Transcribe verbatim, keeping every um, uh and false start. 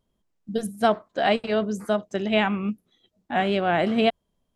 بالظبط، ايوه بالظبط، اللي هي عم ايوه اللي هي